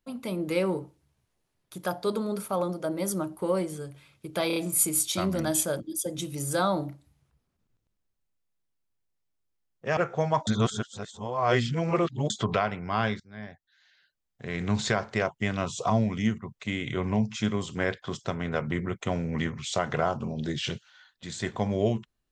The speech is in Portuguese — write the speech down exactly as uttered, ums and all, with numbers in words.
Entendeu que tá todo mundo falando da mesma coisa e tá aí insistindo Exatamente. nessa, nessa divisão? Era como as os números não estudarem mais, né? E não se ater apenas a um livro, que eu não tiro os méritos também da Bíblia, que é um livro sagrado, não deixa de ser como outro.